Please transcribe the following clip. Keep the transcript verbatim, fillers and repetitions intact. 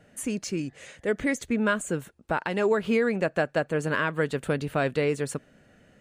C T. There appears to be massive. Ba- I know we're hearing that, that that there's an average of twenty-five days or something.